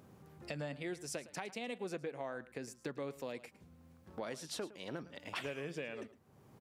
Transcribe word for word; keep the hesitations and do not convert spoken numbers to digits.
And then here's the second. Titanic was a bit hard because they're both like... Why is it so anime? That is anime.